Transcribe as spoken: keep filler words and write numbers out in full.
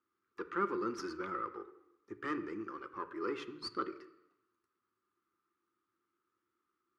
The prevalence is variable, depending on the population studied.